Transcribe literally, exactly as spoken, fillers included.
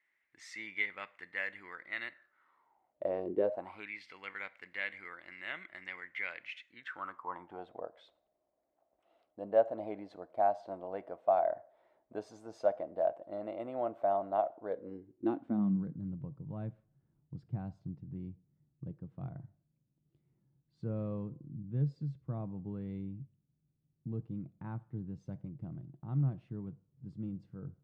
The sea gave up the dead who were in it, and death and Hades delivered up the dead who were in them, and they were judged, each one according to his works. Then death and Hades were cast into the lake of fire. This is the second death, and anyone found not written, not found written in the book of life was cast into the lake of fire. So this is probably looking after the second coming. I'm not sure what this means for